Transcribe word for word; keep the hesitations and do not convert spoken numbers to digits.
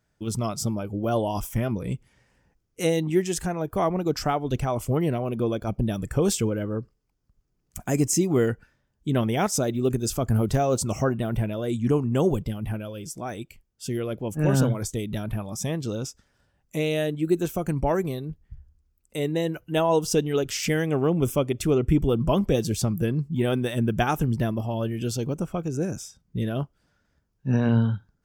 was not some like well-off family. And you're just kind of like, oh, I want to go travel to California and I want to go like up and down the coast or whatever. I could see where, you know, on the outside, you look at this fucking hotel, it's in the heart of downtown L A. You don't know what downtown L A is like. So you're like, well, of course yeah. I want to stay in downtown Los Angeles. And you get this fucking bargain. And then now all of a sudden you're like sharing a room with fucking two other people in bunk beds or something, you know, and the, and the bathroom's down the hall. And you're just like, what the fuck is this? You know? Yeah.